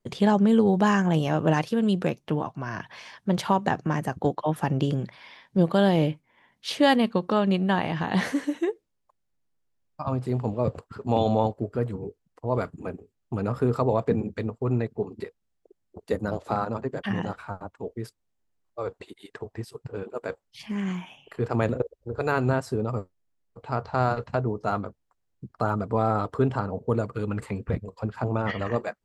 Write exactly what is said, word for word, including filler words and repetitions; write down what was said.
ที่เราไม่รู้บ้างอะไรเงี้ยเวลาที่มันมี breakthrough ออกมามันชอบแบบมาจาก Google Funding มิวก็เลยเชื่อใน Google นิดหน่อยค่ะ เอาจริงๆผมก็มองมอง Google อยู่เพราะว่าแบบเหมือนเหมือนก็คือเขาบอกว่าเป็นเป็นหุ้นในกลุ่มเจ็ดเจ็ดนางฟ้าเนาะที่แบบมีรา คาถูกที่สุดก็แบบ พี อี ถูกที่สุดเออก็แบบใช่คือทำไมเออมันก็น่าน่าซื้อเนาะแบบถ้าถ้าถ้าดูตามแบบตามแบบว่าพื้นฐานของคนแบบเออมันแข็งแกร่งค่อนข้างมากแล้วก็แบบ